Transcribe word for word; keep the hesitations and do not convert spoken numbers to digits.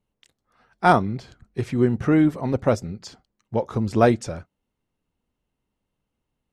And, if you improve on the present, what comes later